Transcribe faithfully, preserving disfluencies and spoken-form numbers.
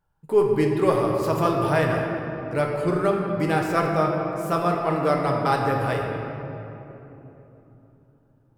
को विद्रोह सफल भएन र खुर्रम बिना सर्त समर्पण गर्न बाध्य भए।